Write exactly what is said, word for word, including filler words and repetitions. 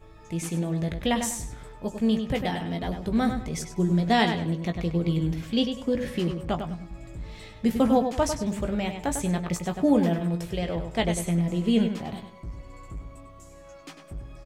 till sin ålderklass och knipper därmed automatiskt guldmedaljen i kategorin flickor fjorton. Vi får hoppas hon får mäta sina prestationer mot fler åkare senare i vinter.